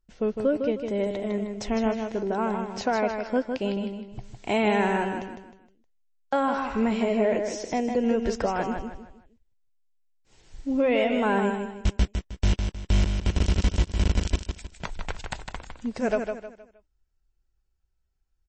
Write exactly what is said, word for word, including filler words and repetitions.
For cook it did and turn up the line, tried cooking, and ugh, my head hurts and the noob is gone. Where am I? Cut up.